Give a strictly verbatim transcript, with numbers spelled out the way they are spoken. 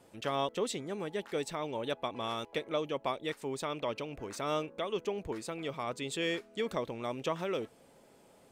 唔錯，早前因為一句抄我一百萬，激嬲咗百億富三代鍾培生，搞到鍾培生要下戰書，要求同林作喺雷。